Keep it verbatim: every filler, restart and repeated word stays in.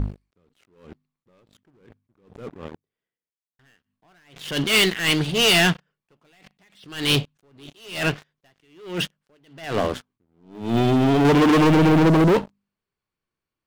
That's right. That's correct. You got that right. Uh, all right. So then I'm here to collect tax money for the ear that you use for the bellows.